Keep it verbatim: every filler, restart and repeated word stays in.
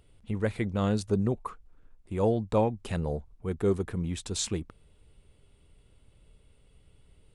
He recognized the nook, the old dog kennel where Govicum used to sleep.